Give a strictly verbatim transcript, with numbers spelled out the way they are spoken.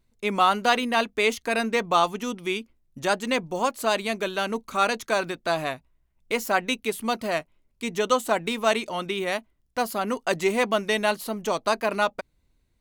ਇਮਾਨਦਾਰੀ ਨਾਲ ਪੇਸ਼ ਕਰਨ ਦੇ ਬਾਵਜੂਦ ਵੀ ਜੱਜ ਨੇ ਬਹੁਤ ਸਾਰੀਆਂ ਗੱਲਾਂ ਨੂੰ ਖਾਰਜ ਕਰ ਦਿੱਤਾ ਹੈ। ਇਹ ਸਾਡੀ ਕਿਸਮਤ ਹੈ ਕਿ ਜਦੋਂ ਸਾਡੀ ਵਾਰੀ ਆਉਂਦੀ ਹੈ ਤਾਂ ਸਾਨੂੰ ਅਜਿਹੇ ਬੰਦੇ ਨਾਲ ਸਮਝੌਤਾ ਕਰਨਾ ਪੈ